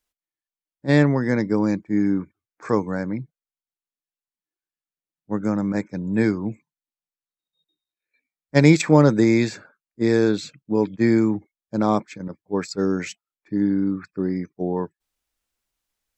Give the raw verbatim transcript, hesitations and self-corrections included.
And we're going to go into programming. We're going to make a new. And each one of these is will do an option. Of course, there's two, three, four,